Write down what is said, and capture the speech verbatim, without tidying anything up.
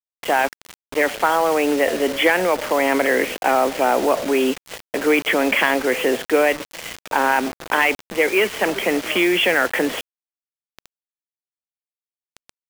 uh, they're following the, the general parameters of uh, what we agreed to in Congress is good. Um, I there is some confusion or concern